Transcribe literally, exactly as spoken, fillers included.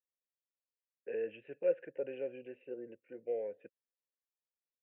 Et je sais pas, est-ce que tu as déjà vu les séries les plus bon, heu, c'est